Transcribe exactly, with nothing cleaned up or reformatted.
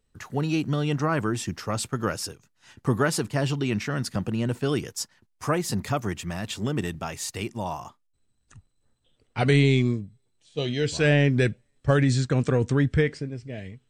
twenty-eight million drivers who trust Progressive. Progressive Casualty Insurance Company and Affiliates. Price and coverage match limited by state law. I mean, so you're wow. saying that Purdy's just going to throw three picks in this game?